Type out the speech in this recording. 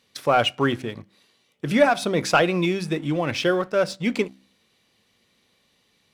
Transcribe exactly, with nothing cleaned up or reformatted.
Flash briefing. If you have some exciting news that you want to share with us, you can